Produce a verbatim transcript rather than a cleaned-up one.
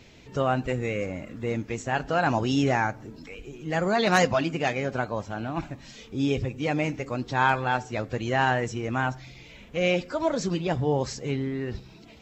Todo antes de, de empezar, toda la movida. La rural es más de política que de otra cosa, ¿no? Y efectivamente con charlas y autoridades y demás. Eh, ¿Cómo resumirías vos el,